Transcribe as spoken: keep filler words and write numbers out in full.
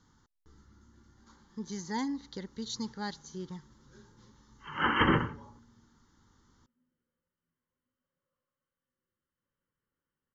дизайн в кирпичной квартире.